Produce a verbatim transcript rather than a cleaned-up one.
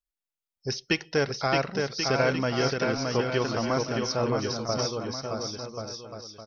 Spectre será el mayor telescopio jamás lanzado al espacio.